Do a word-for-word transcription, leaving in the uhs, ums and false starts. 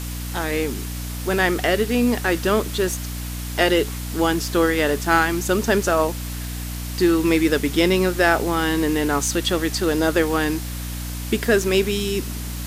I, when I'm editing, I don't just edit one story at a time. Sometimes I'll do maybe the beginning of that one and then I'll switch over to another one, because maybe